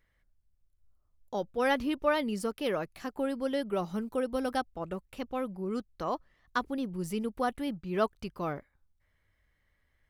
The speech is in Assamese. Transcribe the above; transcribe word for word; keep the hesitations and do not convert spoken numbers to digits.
অপৰাধীৰ পৰা নিজকে ৰক্ষা কৰিবলৈ গ্ৰহণ কৰিব লগা পদক্ষেপৰ গুৰুত্ব আপুনি বুজি নোপোৱাটোৱেই বিৰক্তিকৰ।